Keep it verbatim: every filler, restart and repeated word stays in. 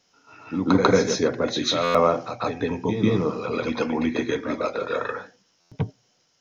Lucrezia partecipava a tempo pieno alla vita politica e privata del re.